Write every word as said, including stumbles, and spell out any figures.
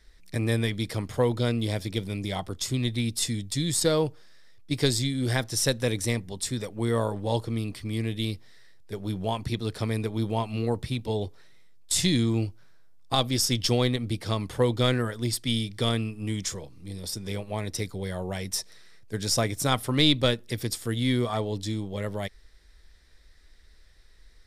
and then they become pro-gun, you have to give them the opportunity to do so, because you have to set that example too, that we are a welcoming community, that we want people to come in, that we want more people to obviously join and become pro-gun, or at least be gun neutral, you know, so they don't want to take away our rights. They're just like, it's not for me, but if it's for you, I will do whatever I